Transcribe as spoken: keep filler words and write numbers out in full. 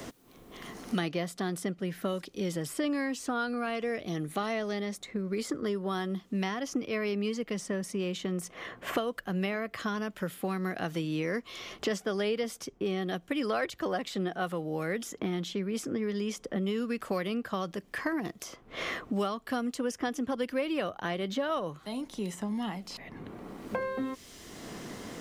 My guest on Simply Folk is a singer, songwriter, and violinist who recently won Madison Area Music Association's Folk Americana Performer of the Year, just the latest in a pretty large collection of awards, and she recently released a new recording called The Current. Welcome to Wisconsin Public Radio, Ida Jo. Thank you so much.